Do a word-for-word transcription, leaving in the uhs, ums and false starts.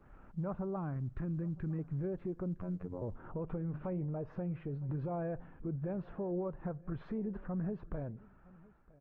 not a line tending to make virtue contemptible or to inflame licentious desire would thenceforward have proceeded from his pen.